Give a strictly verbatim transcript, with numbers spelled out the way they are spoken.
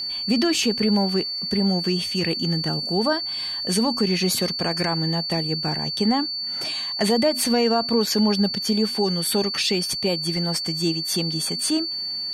Ведущая прямого, прямого эфира Инна Долгова, звукорежиссер программы Наталья Баракина. Задать свои вопросы можно по телефону сорок шесть пять девяносто девять семьдесят семь